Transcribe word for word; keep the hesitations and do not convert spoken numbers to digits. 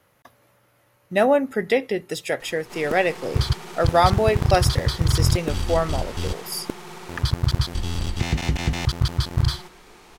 No one predicted the structure theoretically, a rhomboid cluster consisting of four molecules.